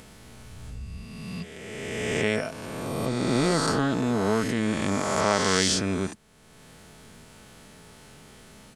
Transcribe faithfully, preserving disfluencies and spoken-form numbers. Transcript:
Operation.